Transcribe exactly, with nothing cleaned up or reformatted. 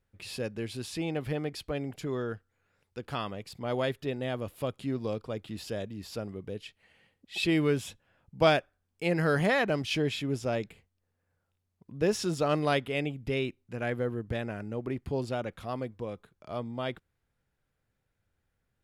Like you said, there's a scene of him explaining to her the comics. My wife didn't have a fuck you look, like you said, you son of a bitch. She was, but in her head, I'm sure she was like, this is unlike any date that I've ever been on. Nobody pulls out a comic book. Uh, Mike